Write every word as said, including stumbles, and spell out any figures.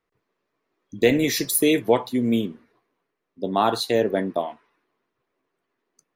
"Then you should say what you mean," the March Hare went on.